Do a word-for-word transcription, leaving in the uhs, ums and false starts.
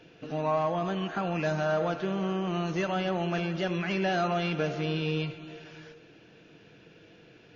القرى ومن حولها وتنذر يوم الجمع لا ريب فيه